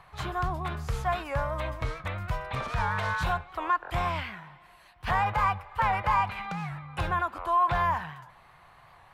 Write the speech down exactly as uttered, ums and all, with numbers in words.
지나오세요. 초토마테 payback payback 이만 원고 도박